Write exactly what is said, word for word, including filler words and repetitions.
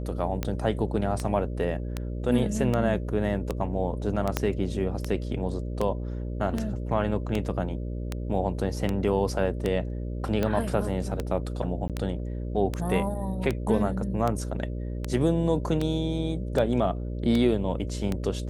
とか本当に大国に挟まれて、本当にせんななひゃくねんとかもじゅうななせいきじゅうはっせいきもずっとなんですか、隣の国とかにもう本当に占領されて、国が真っ二つにされたとかも本当に多くて、結構なんかなんですかね、自分の国が今 イーユー の一員として